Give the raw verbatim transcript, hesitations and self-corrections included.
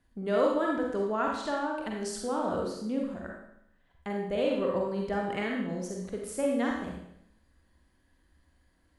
No one but the watchdog and the swallows knew her, and they were only dumb animals and could say nothing.